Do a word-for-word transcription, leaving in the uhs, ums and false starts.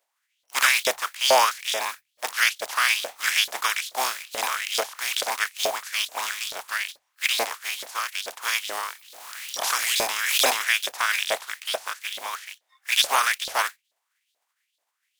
You don't get to pause and address the problem. You have to go to school. You know, your school doesn't get forward fast when you leave the brain. You didn't get ready to talk as a twelve-year-old. So when you, when you had the time to actually piece up that emotion. And that's why I like to try to